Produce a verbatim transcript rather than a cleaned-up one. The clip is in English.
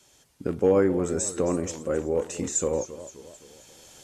The boy was astonished by what he saw.